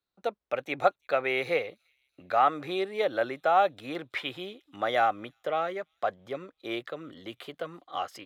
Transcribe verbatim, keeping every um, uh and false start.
अत्यन्तप्रतिभक्कवेः गाम्भीर्यललितागीर्भिः मया मित्राय पद्यम् एकं लिखितम् आसीत्।